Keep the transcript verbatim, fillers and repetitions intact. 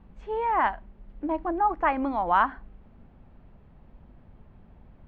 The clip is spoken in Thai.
เชี่ยแม็กมันนอกใจมึงเหรอวะ